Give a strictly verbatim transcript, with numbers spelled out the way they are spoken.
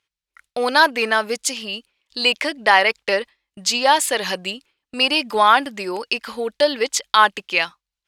ਉਹਨਾਂ ਦਿਨਾਂ ਵਿਚ ਹੀ ਲੇਖਕ ਡਾਇਰੈਕਟਰ ਜ਼ਿਆ ਸਰਹੱਦੀ ਮੇਰੇ ਗੁਆਂਢ ਦਿਓ ਇਕ ਹੋਟਲ ਵਿਚ ਆ ਟਿਕਿਆ.